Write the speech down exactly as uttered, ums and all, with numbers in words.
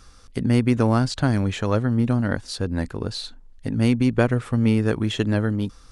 "It may be the last time we shall ever meet on earth," said Nicholas. "It may be better for me that we should never meet."